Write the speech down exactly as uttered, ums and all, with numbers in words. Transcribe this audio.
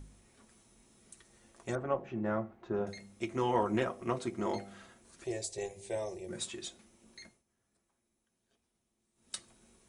You have an option now to ignore or not ignore P S T N failure messages.